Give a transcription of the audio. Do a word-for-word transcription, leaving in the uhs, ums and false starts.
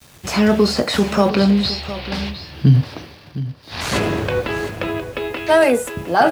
Terrible sexual problems. Mm. Mm. Chloe's lovely.